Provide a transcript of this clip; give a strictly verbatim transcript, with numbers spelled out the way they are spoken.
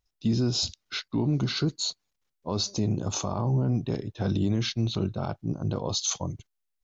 Dieses Sturmgeschütz aus den Erfahrungen der italienischen Soldaten an der Ostfront.